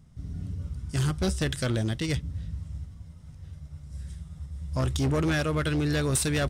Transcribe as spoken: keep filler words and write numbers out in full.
यहाँ पे सेट कर लेना, ठीक है। और कीबोर्ड में एरो बटन मिल जाएगा, उससे भी आप